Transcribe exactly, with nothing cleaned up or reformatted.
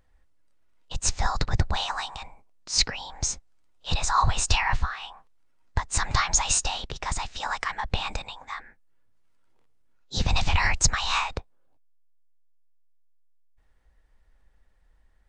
It's filled with wailing and screams. It is always terrifying, but sometimes I stay because I feel like I'm abandoning them, even if it hurts my head.